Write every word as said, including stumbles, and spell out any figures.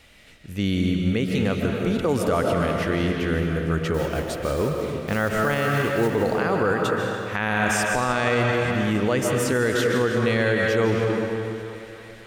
the making of the Beatles documentary during the virtual expo, and our friend Orbital Albert has spied the licensor extraordinaire Joe